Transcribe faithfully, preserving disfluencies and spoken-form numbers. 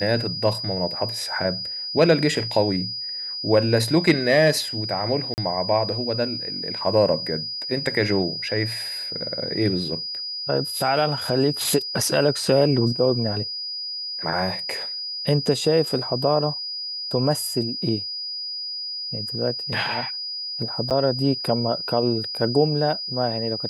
الضخمة وناطحات السحاب، ولا الجيش القوي، ولا سلوك الناس وتعاملهم مع بعض؟ هو ده ال- ال- الحضارة بجد. انت كجو شايف آه، ايه بالظبط؟ طيب تعالى انا خليك س- اسالك سؤال وتجاوبني عليه. معاك. انت شايف الحضاره تمثل ايه؟ يعني دلوقتي انت الحضاره دي كم... كال- كجمله، ما يعني لو